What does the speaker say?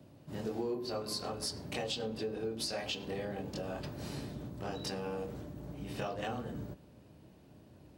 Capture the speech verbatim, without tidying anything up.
And the whoops, I was I was catching him through the hoop section there, and uh, but uh, he fell down and